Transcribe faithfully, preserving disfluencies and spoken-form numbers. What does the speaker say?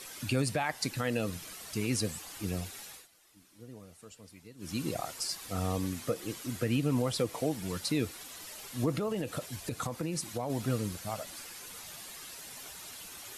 goes back to kind of days of, you know, really one of the first ones we did was Eliox, um, but it, but even more so Cold War too. We're building a co- the companies while we're building the products.